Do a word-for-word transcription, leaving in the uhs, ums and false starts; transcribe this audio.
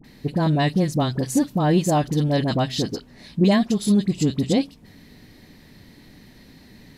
Amerikan Merkez Bankası faiz artırımlarına başladı. Bilançosunu küçültecek,